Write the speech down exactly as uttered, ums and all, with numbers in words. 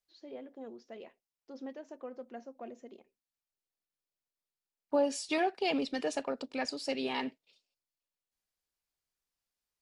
Eso sería lo que me gustaría. ¿Tus metas a corto plazo cuáles serían? Pues yo creo que mis metas a corto plazo serían